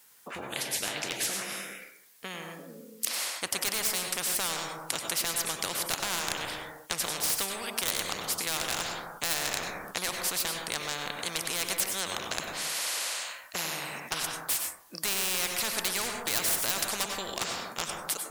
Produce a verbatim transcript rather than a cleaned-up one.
av ordets väg liksom. Mm. Jag tycker det är så intressant att det känns som att det ofta är en sån stor grej man måste göra. Eh, eller jag har också känt det med, i mitt eget skrivande. Eh, att det är kanske det jobbigaste att komma på att